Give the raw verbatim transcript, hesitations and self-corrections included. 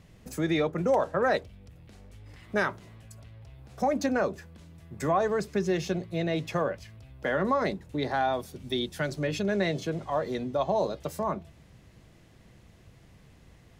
through the open door. Hooray! Now, point to note, driver's position in a turret. Bear in mind, we have the transmission and engine are in the hull at the front.